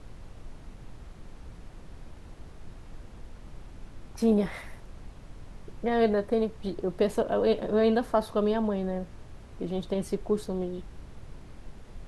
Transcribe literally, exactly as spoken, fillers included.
Tinha. Eu ainda tenho, que pedir- eu penso, eu eu ainda faço com a minha mãe, né? A gente tem esse costume